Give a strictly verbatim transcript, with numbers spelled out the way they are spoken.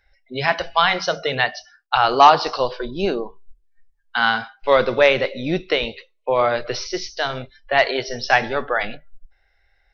And you have to find something that's uh, logical for you, uh, for the way that you think, for the system that is inside your brain.